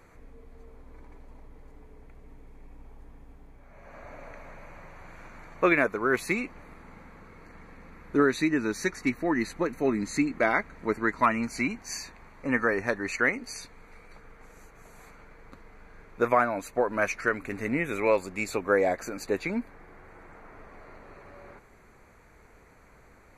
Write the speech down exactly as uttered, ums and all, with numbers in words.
Looking at the rear seat. The rear seat is a sixty forty split folding seat back with reclining seats, integrated head restraints. The vinyl and sport mesh trim continues, as well as the diesel gray accent stitching.